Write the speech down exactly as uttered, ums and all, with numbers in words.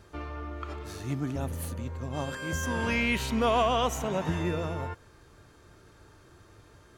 Земля в цветах, и слышно соловья.